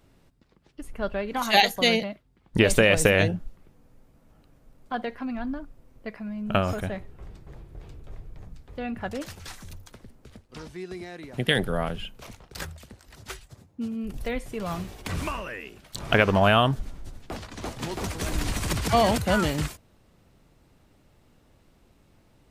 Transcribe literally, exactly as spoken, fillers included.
Just a Killjoy. You don't Should have to stay... it. Yeah, stay, stay. Oh, they're coming on though. They're coming oh, closer. Okay. They're in cubby. Revealing area. I think they're in garage. Mm, there's C-long. Molly. I got the molly on him. Oh, I'm coming.